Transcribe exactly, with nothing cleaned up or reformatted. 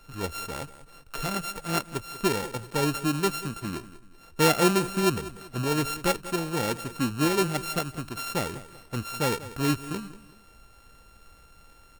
Rasta, cast out the fear of those who listen to you. They are only human, and will respect your words if you really have something to say, and say it briefly,